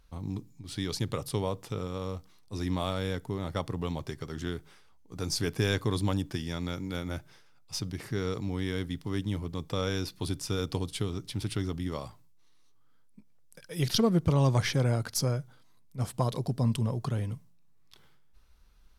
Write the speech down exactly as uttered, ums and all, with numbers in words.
a musí vlastně pracovat a zajímá je jako nějaká problematika. Takže ten svět je jako rozmanitý a ne, ne, ne. Asi bych, moje výpovědní hodnota je z pozice toho, čím se člověk zabývá. Jak třeba vypadala vaše reakce na vpád okupantů na Ukrajinu?